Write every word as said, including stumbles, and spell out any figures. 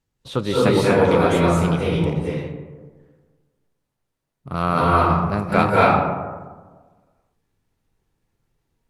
所持したことがあります、手に入れて。あー、なんか、